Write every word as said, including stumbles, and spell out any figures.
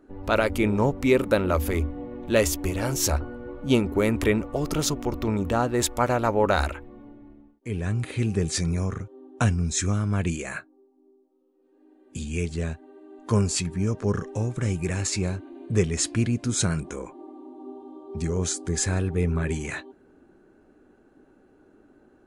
para que no pierdan la fe, la esperanza y encuentren otras oportunidades para laborar. El ángel del Señor anunció a María, y ella concibió por obra y gracia del Espíritu Santo. Dios te salve María,